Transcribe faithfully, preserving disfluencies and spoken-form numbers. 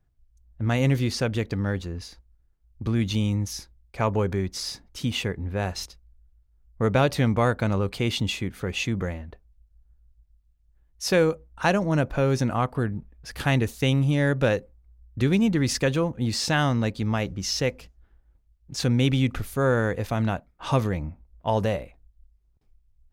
And my interview subject emerges. Blue jeans, cowboy boots, t-shirt and vest. We're about to embark on a location shoot for a shoe brand. So I don't want to pose an awkward kind of thing here, but do we need to reschedule? You sound like you might be sick, so maybe you'd prefer if I'm not hovering all day.